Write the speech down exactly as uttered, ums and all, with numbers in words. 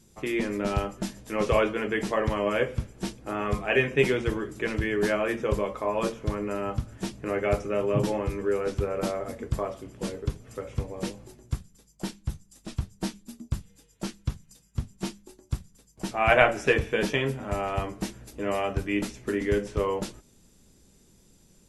And uh, you know, it's always been a big part of my life. Um, I didn't think it was going to be a reality until about college when uh, you know I got to that level and realized that uh, I could possibly play at a professional level. I'd have to say fishing. Um, you know, uh, the beach is pretty good, so